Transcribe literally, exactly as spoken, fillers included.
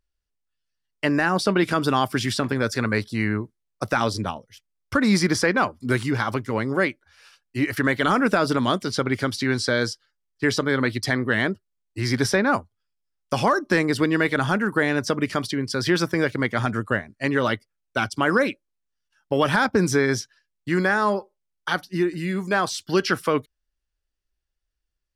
And now somebody comes and offers you something that's going to make you one thousand dollars. Pretty easy to say no. Like, you have a going rate. If you're making one hundred thousand dollars a month and somebody comes to you and says, here's something that'll make you ten grand, easy to say no. The hard thing is when you're making one hundred grand and somebody comes to you and says, here's a thing that can make one hundred grand. And you're like, that's my rate. But what happens is you now have to, you, you've now split your focus.